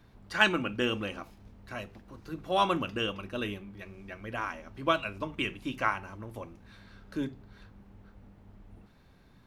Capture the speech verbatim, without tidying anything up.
ใช่มันเหมือนเดิมเลยครับใช่เพราะว่ามันเหมือนเดิมมันก็เลยยังยังยังไม่ได้ครับพี่ว่าอาจจะต้องเปลี่ยนวิธีการนะครับน้องฝนคือ